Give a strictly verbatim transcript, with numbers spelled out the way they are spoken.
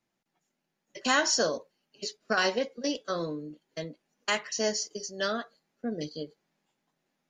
The castle is privately owned and access is not permitted.